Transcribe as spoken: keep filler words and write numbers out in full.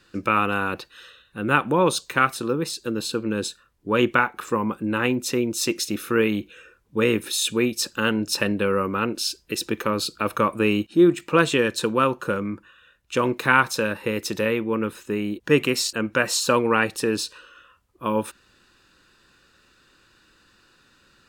Barnard. And that was Carter Lewis and the Southerners way back from nineteen sixty-three with Sweet and Tender Romance. It's because I've got the huge pleasure to welcome John Carter here today, one of the biggest and best songwriters of